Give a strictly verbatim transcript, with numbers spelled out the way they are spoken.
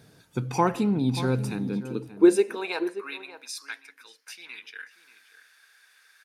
The parking meter attendant looked quizzically at the grinning, bespectacled teenager.